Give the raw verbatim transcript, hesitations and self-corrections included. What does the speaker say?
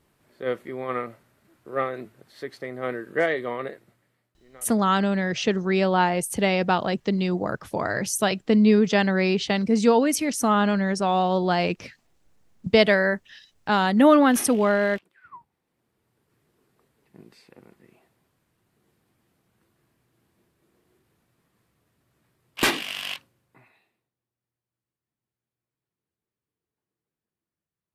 So if you want to run sixteen hundred reg on it, salon owners should realize today about like the new workforce, like the new generation, because you always hear salon owners all like bitter. Uh, no one wants to work. ten seventy.